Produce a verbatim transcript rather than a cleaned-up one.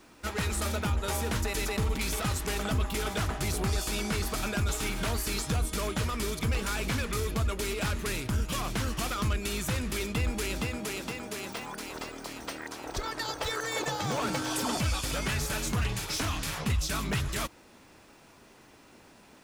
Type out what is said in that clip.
So the dollars hit it in peace out, spreading up a killed up peace. When you see me spotting down the street, don't cease, just know you're my moods, give me high, give me blues, but the way I pray, huh, hard on my knees in wind, in rain, in rain, in rain, in rain. Turn up the arena. One, two, up the bass, that's right, sharp, bitch, I'll make you.